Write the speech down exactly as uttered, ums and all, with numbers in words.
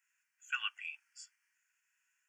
Philippines.